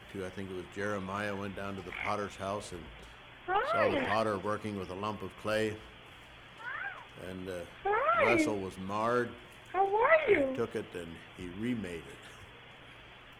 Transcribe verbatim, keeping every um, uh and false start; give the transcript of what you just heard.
to, I think it was Jeremiah, went down to the potter's house and saw the potter working with a lump of clay. And the uh, vessel was marred. How are you? He took it and he remade it.